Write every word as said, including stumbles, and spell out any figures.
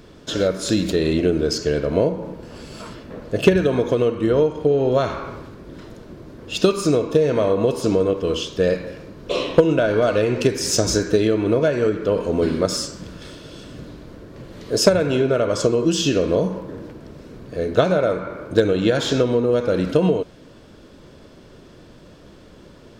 がついているんですけれども、けれどもこの両方は一つのテーマを持つものとして本来は連結させて読むのが良いと思います。さらに言うならば、その後ろのガダラでの癒しの物語とも